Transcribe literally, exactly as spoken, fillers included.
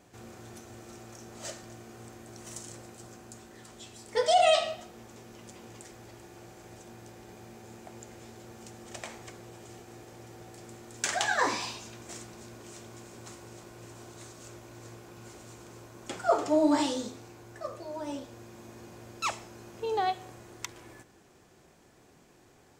Go get it! Good! Good boy! Good boy! Peanut!